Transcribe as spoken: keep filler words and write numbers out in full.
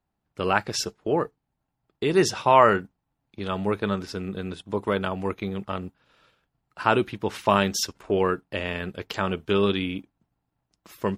the lack of support. It is hard. You know, I'm working on this in, in this book right now. I'm working on how do people find support and accountability from